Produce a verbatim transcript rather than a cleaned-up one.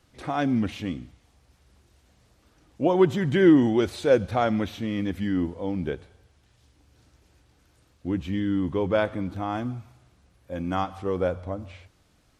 time machine. What would you do with said time machine if you owned it? Would you go back in time and not throw that punch?